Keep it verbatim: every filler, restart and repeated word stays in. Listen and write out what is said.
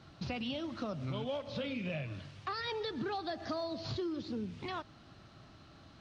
Said you couldn't. Well, what's he then? I'm the brother called Susan. No.